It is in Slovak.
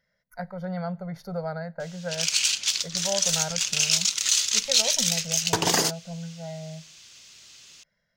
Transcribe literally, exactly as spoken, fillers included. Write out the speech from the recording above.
akože nemám to vyštudované, takže, takže bolo to náročné. No. Ešte veľa médiách hovorí o tom, že